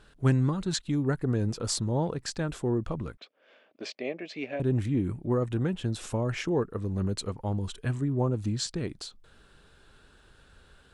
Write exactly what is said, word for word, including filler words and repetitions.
When Montesquieu recommends a small extent for republics, the standards he had in view were of dimensions far short of the limits of almost every one of these states.